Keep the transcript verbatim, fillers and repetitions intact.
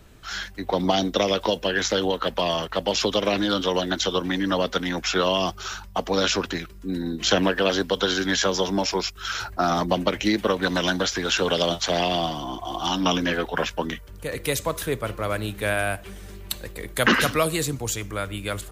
i quan va entrar de cop aquesta aigua cap, a, cap al soterrani, doncs el va enganxar dormint i no va tenir opció a, a poder sortir. Mm, sembla que les hipòtesis inicials dels Mossos eh, van per aquí, però òbviament la investigació haurà d'avançar en la línia que correspongui. Què, què es pot fer per prevenir que, que, que, que plogui és impossible, digui, els